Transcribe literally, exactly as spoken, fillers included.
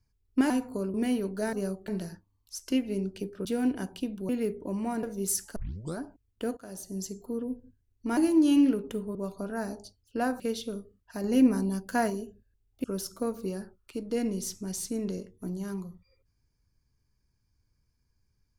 Michael me Uganda, Stephen Kiprotich, John Akibwa, Philip Omondi, Davis Kabwa, Dorcas Nzikuru, magi nying lutuku Rwakorach, Flavia Kesho, Halima Nakai, Proscovia ki Dennis Masinde Onyango.